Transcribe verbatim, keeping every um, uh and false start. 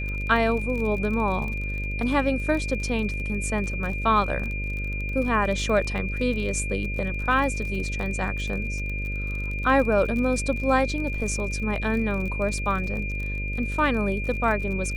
I overruled them all, and having first obtained the consent of my father, who had a short time previously been apprised of these transactions, I wrote a most obliging epistle to my unknown correspondent, and finally the bargain was